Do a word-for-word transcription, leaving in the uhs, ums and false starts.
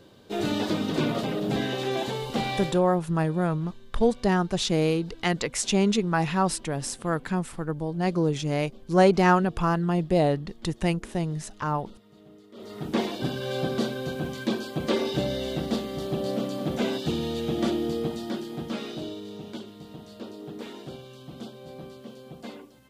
The door of my room, pulled down the shade, and exchanging my house dress for a comfortable negligee, lay down upon my bed to think things out.